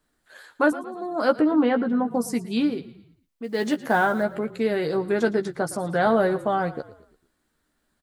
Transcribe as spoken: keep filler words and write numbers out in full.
Mas eu, não- eu tenho medo de não conseguir me dedicar, né? Porque eu vejo a dedicação dela e eu falo, ai,